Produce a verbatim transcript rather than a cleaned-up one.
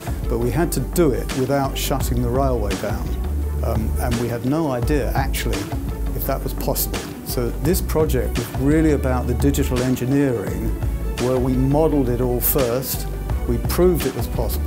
But we had to do it without shutting the railway down. Um, and we had no idea, actually, if that was possible. So this project was really about the digital engineering, where we modelled it all first, we proved it was possible.